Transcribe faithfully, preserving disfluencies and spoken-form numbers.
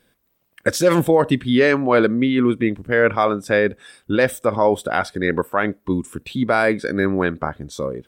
At seven forty p.m, while a meal was being prepared, Hollinshead left the house to ask a neighbour Frank Booth for tea bags and then went back inside.